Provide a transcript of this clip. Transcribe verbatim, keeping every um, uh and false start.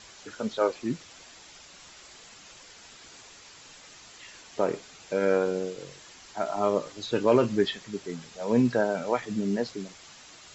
خمسة وعشرين. طيب أه هصيغها لك بشكل تاني. لو انت واحد من الناس اللي